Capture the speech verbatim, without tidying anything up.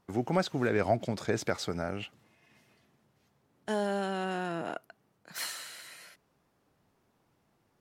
Vous, comment est-ce que vous l'avez rencontré, ce personnage ? euh...